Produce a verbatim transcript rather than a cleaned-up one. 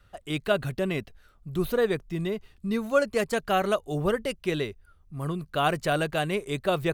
एका घटनेत दुसऱ्या व्यक्तीने निव्वळ त्याच्या कारला ओव्हरटेक केले म्हणून कारचालकाने एका व्यक्